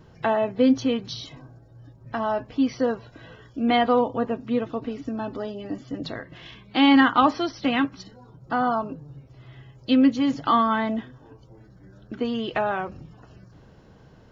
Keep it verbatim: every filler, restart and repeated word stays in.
a vintage uh, piece of metal with a beautiful piece of mud bling in the center. And I also stamped um, images on the uh,